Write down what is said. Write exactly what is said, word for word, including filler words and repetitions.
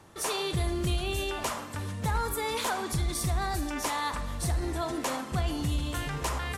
记得你，到最后只剩下伤痛的回忆。